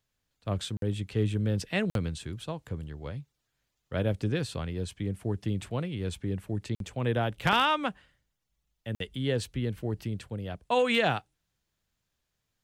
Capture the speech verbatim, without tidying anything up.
Talk some Rage Occasion men's and women's hoops, all coming your way. Right after this on E S P N fourteen twenty, E S P N fourteen twenty dot com, and the E S P N fourteen twenty app. Oh, yeah.